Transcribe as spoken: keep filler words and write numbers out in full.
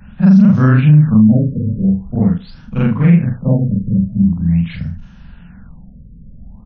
has an aversion for most of the courts, but a great aesthetic appeal for nature.